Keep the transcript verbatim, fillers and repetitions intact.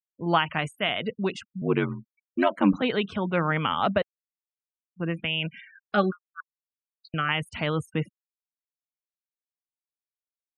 like I said, which would have not completely killed the rumor, but would have been a denies Taylor Swift